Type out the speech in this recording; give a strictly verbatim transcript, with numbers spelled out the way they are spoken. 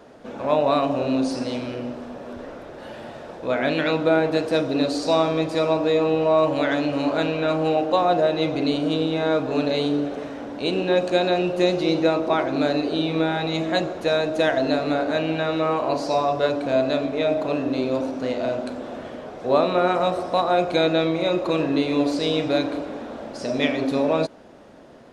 رواه مسلم. وعن عبادة بن الصامت رضي الله عنه أنه قال لابنه يا بني إنك لن تجد طعم الإيمان حتى تعلم أن ما أصابك لم يكن ليخطئك وما أخطأك لم يكن ليصيبك. سمعت رسول